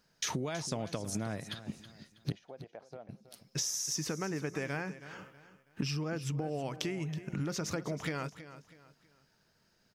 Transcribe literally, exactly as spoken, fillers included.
choix sont ordinaires. Les choix des personnes. Si seulement les vétérans jouaient du bon hockey, là, ça serait compréhensible.